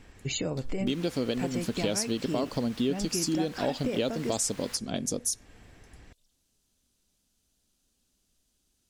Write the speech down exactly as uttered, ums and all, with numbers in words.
Neben der Verwendung im Verkehrswegebau kommen Geotextilien auch im Erd- und Wasserbau zum Einsatz.